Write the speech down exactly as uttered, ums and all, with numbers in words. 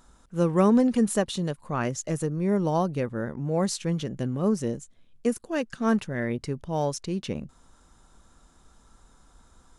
The Roman conception of Christ as a mere lawgiver more stringent than Moses is quite contrary to Paul's teaching.